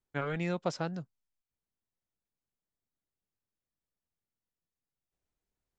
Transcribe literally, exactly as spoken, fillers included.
Me ha venido pasando.